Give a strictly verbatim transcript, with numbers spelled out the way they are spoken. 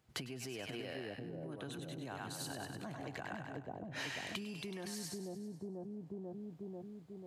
Die Serie, nur das muss die Jahreszeit sein. Nein, egal. Die Dynastie.